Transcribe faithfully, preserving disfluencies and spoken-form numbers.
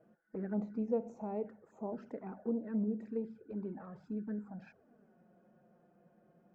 Während dieser Zeit forschte er unermüdlich in den Archiven von